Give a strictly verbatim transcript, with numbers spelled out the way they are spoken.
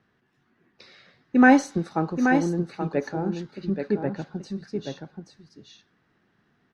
Die meisten frankophonen Quebecer sprechen Quebecer Französisch.